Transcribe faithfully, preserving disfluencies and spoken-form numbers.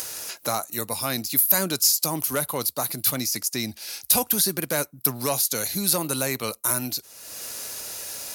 that you're behind. You founded Stomped Records back in twenty sixteen. Talk to us a bit about the roster, who's on the label, and